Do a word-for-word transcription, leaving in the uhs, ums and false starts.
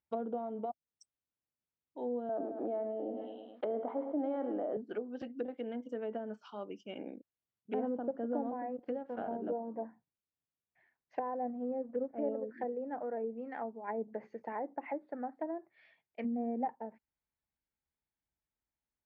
برضه عن بعض. ويعني آآ تحسّي إن هي ال الظروف بتجبرِك إن أنتِ تبعدي عن أصحابِك يعني، أنا بيحصل كذا متّفقة موقف معاكِ كده في فلو الموضوع ده. فعلًا هي الظروف هي اللي أيوه ب بتخلّينا قريّبين أو بُعاد، بس ساعات باحس مثلًا إن لأ ف